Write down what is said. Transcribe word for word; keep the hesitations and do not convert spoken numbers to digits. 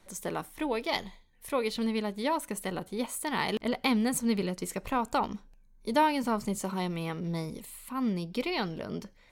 att ställa frågor. Frågor som ni vill att jag ska ställa till gästerna eller ämnen som ni vill att vi ska prata om. I dagens avsnitt så har jag med mig Fanny Grönlund